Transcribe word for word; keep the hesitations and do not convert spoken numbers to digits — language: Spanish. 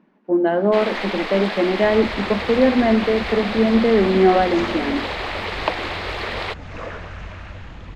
fundador, secretario general y posteriormente presidente de Unió Valenciana.